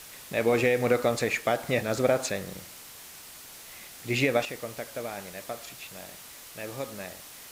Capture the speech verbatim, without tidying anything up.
nebo že je mu dokonce špatně na zvracení. Když je vaše kontaktování nepatřičné, nevhodné,